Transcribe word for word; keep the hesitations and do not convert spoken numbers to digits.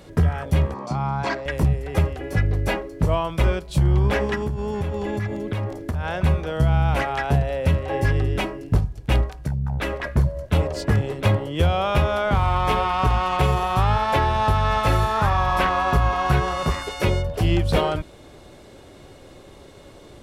From the truth and the right, it's in your heart, keeps on.